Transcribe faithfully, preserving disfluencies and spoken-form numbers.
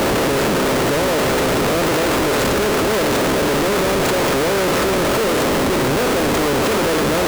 Royal Twin Fish did nothing to intimidate non